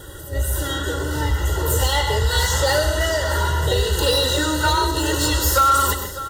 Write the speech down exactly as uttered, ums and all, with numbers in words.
Tapping my shoulder, thinking you gon' get you some.